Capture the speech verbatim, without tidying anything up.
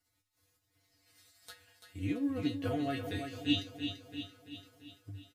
You really don't like the heat.